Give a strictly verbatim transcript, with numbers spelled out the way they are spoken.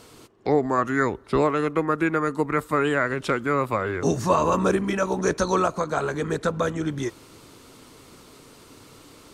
Oh Mario, ci vuole che domattina mi copri a fare io, che c'è, che lo fai io? Uffa, fammi rimbina con questa con l'acqua calda che mette a bagno i piedi.